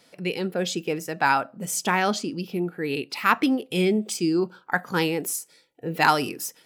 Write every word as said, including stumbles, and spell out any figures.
the info she gives about the style sheet we can create, tapping into our clients' values.